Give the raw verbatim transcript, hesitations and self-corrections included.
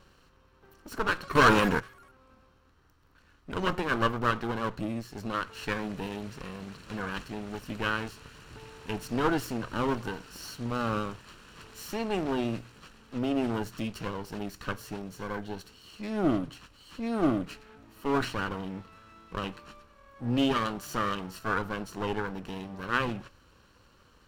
Let's go back to Coriander. You know, one thing I love about doing L Ps is not sharing things and interacting with you guys. It's noticing all of the small, seemingly meaningless details in these cutscenes that are just huge, huge foreshadowing, like neon signs for events later in the game that I